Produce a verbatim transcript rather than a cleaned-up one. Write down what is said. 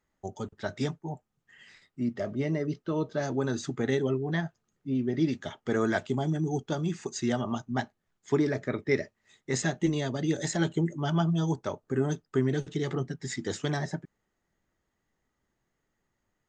o contratiempo. Y también he visto otras, bueno, de superhéroes algunas y verídicas, pero la que más me gustó a mí fue, se llama Mad Men, Furia en la carretera. Esa tenía varios, esa es la que más, más me ha gustado, pero no, primero quería preguntarte si te suena esa.